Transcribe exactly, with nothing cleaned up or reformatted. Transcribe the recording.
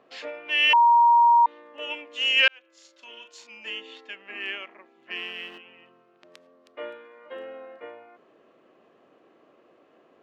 Nee, und jetzt tut's nicht mehr weh.